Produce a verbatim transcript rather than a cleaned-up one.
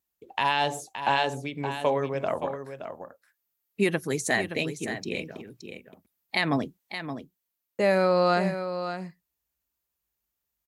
as as we move as forward we with move our forward work. with our work. Beautifully said. Beautifully Thank you, said. Diego. Thank you, Diego. Emily. Emily. So, so